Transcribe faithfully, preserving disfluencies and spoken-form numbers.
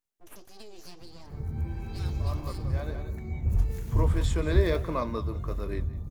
Anladım. Yani profesyonele yakın anladığım kadarıyla.